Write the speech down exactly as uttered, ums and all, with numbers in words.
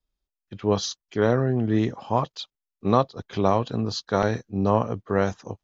It was scarringly hot; not a cloud in the sky, nor a breath of wind.